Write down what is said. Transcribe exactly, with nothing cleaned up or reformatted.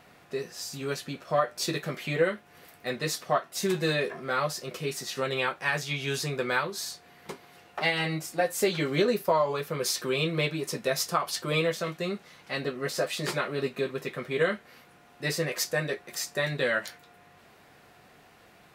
this U S B part to the computer and this part to the mouse in case it's running out as you're using the mouse. And let's say you're really far away from a screen, maybe it's a desktop screen or something, and the reception is not really good with the computer. There's an extender, extender